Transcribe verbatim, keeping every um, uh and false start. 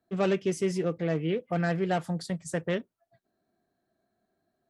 une valeur qui est saisie au clavier, on a vu la fonction qui s'appelle